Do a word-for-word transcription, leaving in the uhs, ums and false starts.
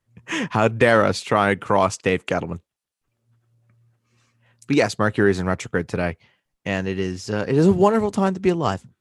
How dare us try and cross Dave Gettleman? But yes, Mercury is in retrograde today, and it is uh, it is a wonderful time to be alive.